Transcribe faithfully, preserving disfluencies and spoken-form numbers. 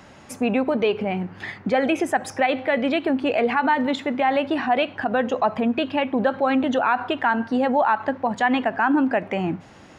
इस वीडियो को देख रहे हैं जल्दी से सब्सक्राइब कर दीजिए, क्योंकि इलाहाबाद विश्वविद्यालय की हर एक खबर जो ऑथेंटिक है, टू द पॉइंट, जो आपके काम की है, वो आप तक पहुंचाने का काम हम करते हैं।